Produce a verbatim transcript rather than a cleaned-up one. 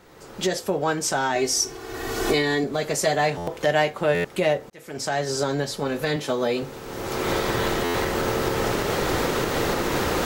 just for one size. And like I said, I hope that I could get different sizes on this one eventually.